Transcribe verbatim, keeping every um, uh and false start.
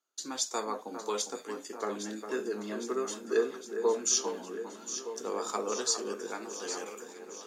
La misma estaba compuesta principalmente de miembros del Komsomol, trabajadores y veteranos de guerra.